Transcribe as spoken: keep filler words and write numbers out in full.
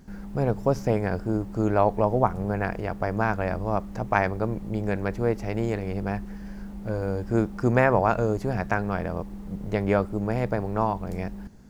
ไม่แต่โคตรเซ็งอ่ะคือคือเราเราก็หวังเงินอ่ะอยากไปมากเลยอ่ะเพราะว่าถ้าไปมันก็มีเงินมาช่วยใช้หนี้อะไรอย่างงี้ใช่ไหมเออคือคือแม่บอกว่าเออช่วยหาตังค์หน่อยแต่แบบอย่างเดียวคือไม่ให้ไปเมืองนอกอะไรเงี้ย